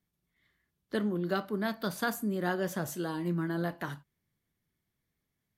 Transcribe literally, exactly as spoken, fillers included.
तर मुलगा पुन्हा तसाच निरागस हसला आणि म्हणाला, का